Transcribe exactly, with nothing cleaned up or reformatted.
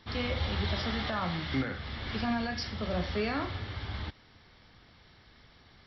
και η ταυτότητά μου. Ναι. Είχαν αλλάξει φωτογραφία.